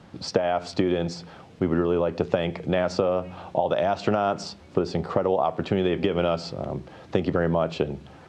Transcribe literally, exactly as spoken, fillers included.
staff, students. We would really like to thank NASA, all the astronauts for this incredible opportunity they've given us. Um, thank you very much. And